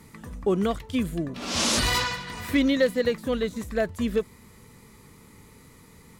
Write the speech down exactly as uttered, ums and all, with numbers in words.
au Nord Kivu. Fini les élections législatives